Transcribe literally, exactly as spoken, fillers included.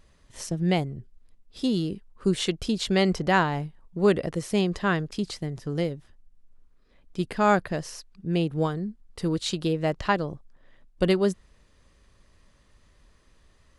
of men. He who should teach men to die would at the same time teach them to live. Dicarchus made one, to which he gave that title, but it was